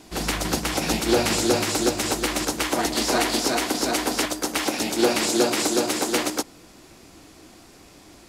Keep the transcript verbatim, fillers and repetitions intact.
Love, love, love, love.